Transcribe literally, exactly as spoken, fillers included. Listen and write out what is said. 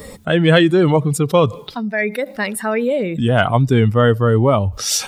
Amy, how you doing? Welcome to the pod. I'm very good, thanks. How are you? Yeah, I'm doing very, very well.